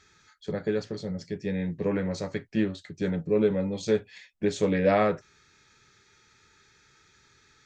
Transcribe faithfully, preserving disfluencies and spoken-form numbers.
son aquellas personas que tienen problemas afectivos, que tienen problemas, no sé, de soledad,